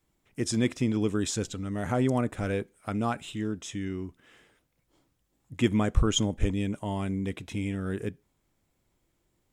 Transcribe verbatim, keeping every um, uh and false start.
it's a nicotine delivery system. No matter how you want to cut it, I'm not here to give my personal opinion on nicotine or it,